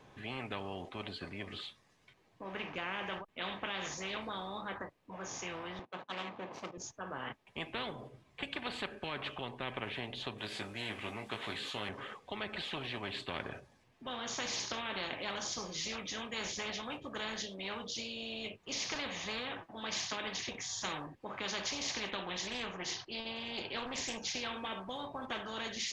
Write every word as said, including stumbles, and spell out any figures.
Linda, ou autores e livros. Obrigada. É um prazer, uma honra estar aqui com você hoje para falar um pouco sobre esse trabalho. Então, o que, que você pode contar para a gente sobre esse livro, Nunca Foi Sonho? Como é que surgiu a história? Bom, essa história, ela surgiu de um desejo muito grande meu de escrever uma história de ficção, porque eu já tinha escrito alguns livros e eu me sentia uma boa contadora de